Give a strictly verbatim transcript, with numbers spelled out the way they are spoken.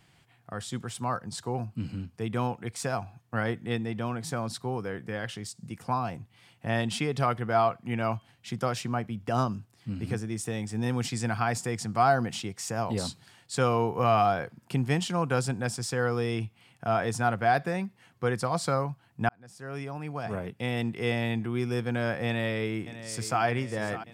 are super smart in school. Mm-hmm. They don't excel, right? And they don't excel in school. They they actually decline. And she had talked about, you know, she thought she might be dumb mm-hmm. because of these things. And then when she's in a high stakes environment, she excels. Yeah. So uh, conventional doesn't necessarily, uh, is not a bad thing, but it's also not necessarily the only way. Right. And and we live in a in a, in a society that